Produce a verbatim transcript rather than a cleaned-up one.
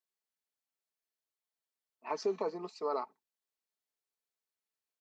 حاسس ان انتوا عايزين نص ملعب.